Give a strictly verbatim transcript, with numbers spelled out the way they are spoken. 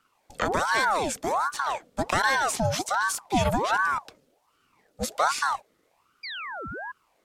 Обаяние исполнителя покорили слушателя с первых же нот. Успехов!